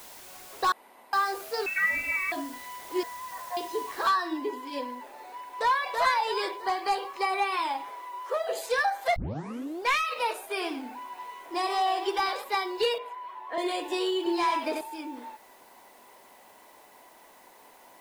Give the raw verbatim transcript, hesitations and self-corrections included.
Dansın yüreğindeki kan bizim. Dört aylık bebeklere kurşun sık. Neredesin? Nereye gidersen git, öleceğin yerdesin.